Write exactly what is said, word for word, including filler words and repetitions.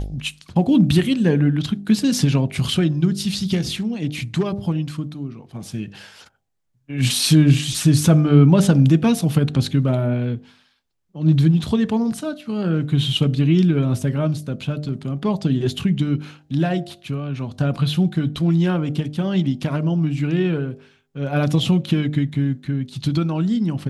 Tu te rends compte, Biril, le, le truc que c'est, c'est genre tu reçois une notification et tu dois prendre une photo. Genre, enfin, c'est, je- je- c'est, ça me, moi, ça me dépasse en fait parce que bah, on est devenu trop dépendant de ça, tu vois, euh, que ce soit Biril, euh, Instagram, Snapchat, euh, peu importe. Il y a ce truc de like, tu vois, genre t'as l'impression que ton lien avec quelqu'un, il est carrément mesuré euh, euh, à l'attention que, que, que, que- qu'il te donne en ligne en fait.